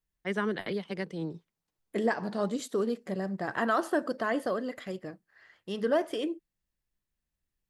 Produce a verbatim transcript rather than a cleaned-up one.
عايزه اعمل اي حاجه تاني. لا، ما تقعديش تقولي الكلام ده. انا اصلا كنت عايزه اقول لك حاجه. يعني دلوقتي انت